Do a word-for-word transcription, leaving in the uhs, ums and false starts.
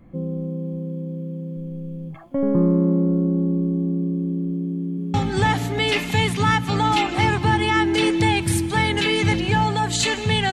Left me to face life alone. Everybody I meet, they explain to me that your love shouldn't mean a